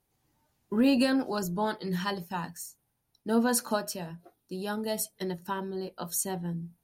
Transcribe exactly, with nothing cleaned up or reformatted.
Regan was born in Halifax, Nova Scotia, the youngest in a family of seven.